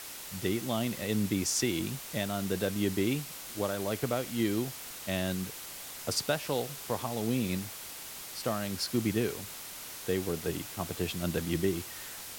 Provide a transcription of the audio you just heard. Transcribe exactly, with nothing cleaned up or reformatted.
Dateline N B C, and on the W B, What I Like About You, and a special for Halloween starring Scooby-Doo. They were the competition on W B.